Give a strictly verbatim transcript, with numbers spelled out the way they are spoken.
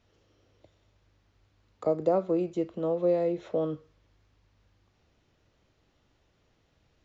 когда выйдет новый айфон